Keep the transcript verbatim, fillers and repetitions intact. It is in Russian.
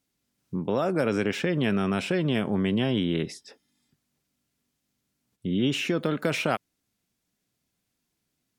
Благо, разрешение на ношение у меня есть. Еще только шаг.